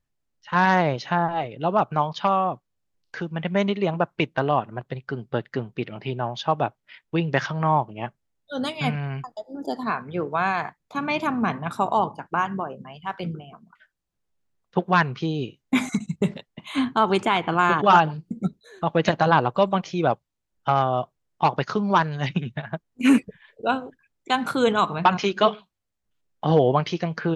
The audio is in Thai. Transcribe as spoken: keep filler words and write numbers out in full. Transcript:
ใช่ใช่แล้วแบบน้องชอบคือมันไม่ได้เลี้ยงแบบปิดตลอดมันเป็นกึ่งเปิดกึ่งปิดบางทีน้องชอบแบบวิ่งไปข้างนอกอย่างเงี้ยเออนั่นไงอืมพี่มันจะถามอยู่ว่าถ้าไม่ทำหมันนะเขาออกจากบ้านบ่อยไหมถ้าเป็นแมวอะ ทุกวันพี่ ออกไปจ่ายตลาดทุกวันออกไปจ่ายตลาดแล้วก็บางทีแบบเอ่อออกไปครึ่งวันอะไรอย่างเงี้ยก็กลางคืนออกไหมคะบางทีก็โอ้โหบางทีกลางคืน